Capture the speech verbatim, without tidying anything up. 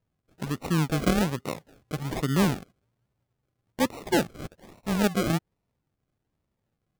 and it seemed desirable that he should learn. But first, I had the